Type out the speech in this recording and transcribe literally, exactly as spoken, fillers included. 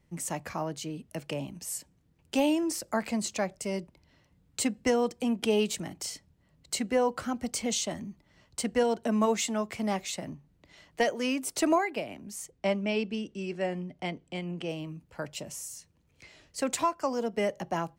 psychology of games. Games are constructed to build engagement, to build competition, to build emotional connection that leads to more games and maybe even an in-game purchase. So talk a little bit about